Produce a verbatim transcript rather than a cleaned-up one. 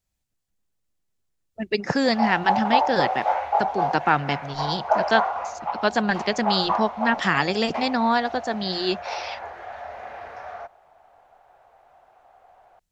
มันเป็นคลื่นค่ะมันทำให้เกิดแบบตะปุ่มตะป่ำแบบนี้แล้วก็ก็จะมันก็จะมีพวกหน้าผาเล็กๆน้อยๆแล้วก็จะมี